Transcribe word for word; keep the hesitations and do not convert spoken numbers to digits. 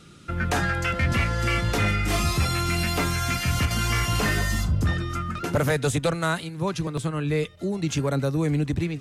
Perfetto, si torna in voci quando sono le undici e quarantadue minuti primi.